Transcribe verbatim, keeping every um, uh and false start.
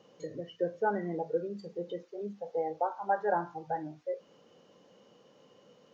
La situazione nella provincia secessionista serba a maggioranza albanese.